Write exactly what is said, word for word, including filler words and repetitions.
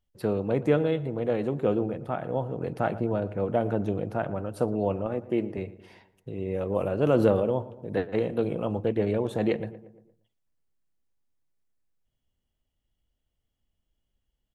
chờ mấy tiếng ấy thì mấy đời giống kiểu dùng điện thoại đúng không? Dùng điện thoại khi mà kiểu đang cần dùng điện thoại mà nó sập nguồn, nó hết pin thì thì gọi là rất là dở đúng không? Thì đấy tôi nghĩ là một cái điểm yếu của xe điện đấy.